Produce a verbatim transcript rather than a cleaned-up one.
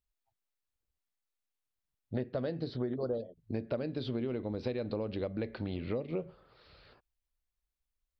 Nettamente superiore, nettamente superiore come serie antologica a Black Mirror.